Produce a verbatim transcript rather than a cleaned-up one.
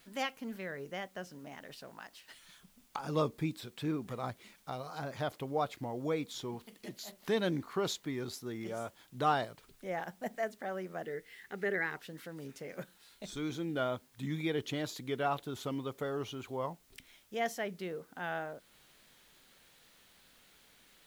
that can vary. That doesn't matter so much. I love pizza too, but I, I, I have to watch my weight, so it's thin and crispy is the uh, diet. Yeah, that's probably better, a better option for me too. Susan, uh, do you get a chance to get out to some of the fairs as well? Yes, I do. Uh,